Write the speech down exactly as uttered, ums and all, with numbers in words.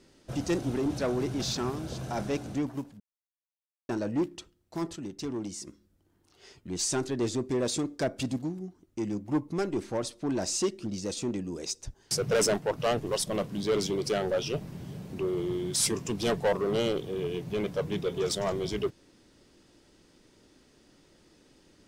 Capitaine Ibrahim Traoré échange avec deux groupes dans la lutte contre le terrorisme. Le Centre des opérations Capidougou et le groupement de forces pour la sécurisation de l'Ouest. C'est très important que lorsqu'on a plusieurs unités engagées, de surtout bien coordonner et bien établir des liaisons à mesure de